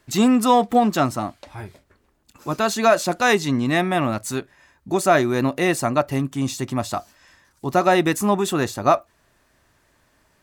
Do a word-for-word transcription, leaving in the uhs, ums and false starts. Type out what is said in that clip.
腎臓ポンちゃんさん、はい、私が社会人にねんめの夏、ごさい上の A さんが転勤してきました。お互い別の部署でしたが、